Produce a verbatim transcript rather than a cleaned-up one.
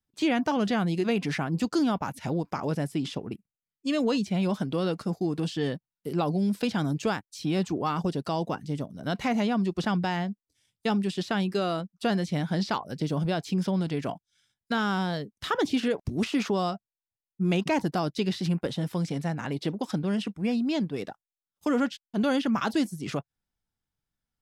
既然到了这样的一个位置上，你就更要把财务把握在自己手里。因为我以前有很多的客户都是老公非常能赚，企业主啊或者高管这种的，那太太要么就不上班，要么就是上一个赚的钱很少的这种比较轻松的这种。那他们其实不是说没 get 到这个事情本身风险在哪里，只不过很多人是不愿意面对的，或者说很多人是麻醉自己说